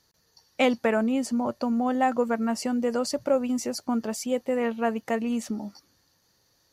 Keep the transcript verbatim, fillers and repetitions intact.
El peronismo tomó la gobernación de doce provincias contra siete del radicalismo.